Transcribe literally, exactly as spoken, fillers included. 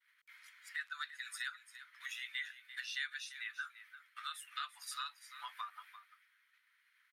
Следовательсем пуҫиле ӗҫе вӗҫленӗ, ӑна суда пӑхса мапанӑ.